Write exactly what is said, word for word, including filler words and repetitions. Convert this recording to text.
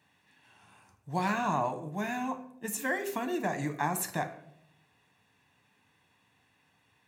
Wow. Well, it's very funny that you ask that